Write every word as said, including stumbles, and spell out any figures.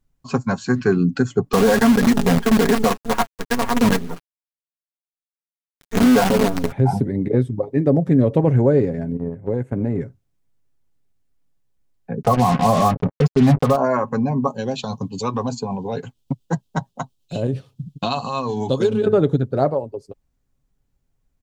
في نفسيه الطفل بطريقه جامده جدا، تبدا يفضل حتى كده لحد ما يكبر. الا طبعا بيحس بإنجاز، وبعدين ده ممكن يعتبر هواية، يعني هواية فنية. طبعا اه اه انت بتحس ان انت بقى فنان بقى يا باشا. انا كنت صغير بمثل وانا صغير. ايوه. اه اه طب ايه وكان الرياضة اللي كنت بتلعبها وانت صغير؟